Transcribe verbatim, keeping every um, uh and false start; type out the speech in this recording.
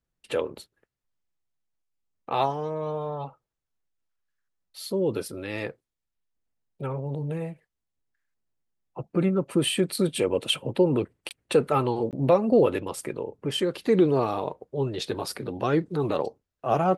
来ちゃうんです。ああ、そうですね。なるほどね。アプリのプッシュ通知は私ほとんど切っちゃった、あの、番号は出ますけど、プッシュが来てるのはオンにしてますけど、バイ、なんだろう。アラー